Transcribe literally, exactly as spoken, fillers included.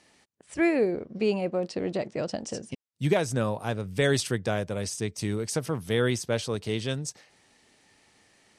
through being able to reject the alternatives. You guys know I have a very strict diet that I stick to, except for very special occasions.